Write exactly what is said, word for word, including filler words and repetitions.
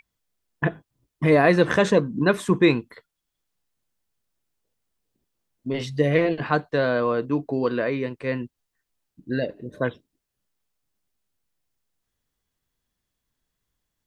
هي عايزة الخشب نفسه بينك، مش دهان حتى دوكو ولا ايا كان. لا الخشب.